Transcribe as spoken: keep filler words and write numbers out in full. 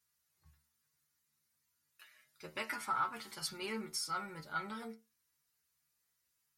Der Bäcker verarbeitet das Mehl zusammen mit anderen